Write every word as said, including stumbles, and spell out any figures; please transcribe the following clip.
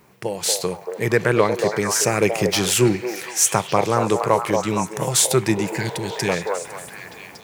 posto. Ed è bello anche pensare che Gesù sta parlando proprio di un posto dedicato a te.